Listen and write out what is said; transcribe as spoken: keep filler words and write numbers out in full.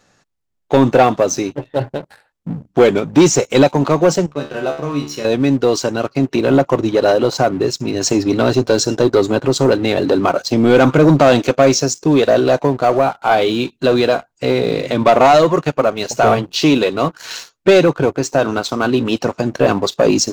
Con trampas, sí. Bueno, dice, el Aconcagua se encuentra en la provincia de Mendoza, en Argentina, en la cordillera de los Andes, mide seis mil novecientos sesenta y dos metros sobre el nivel del mar. Si me hubieran preguntado en qué país estuviera el Aconcagua, ahí la hubiera eh, embarrado porque para mí estaba okay. en Chile, ¿no? Pero creo que está en una zona limítrofe entre ambos países,